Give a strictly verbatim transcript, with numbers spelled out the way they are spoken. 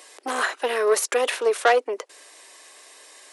Oh, but I was dreadfully frightened.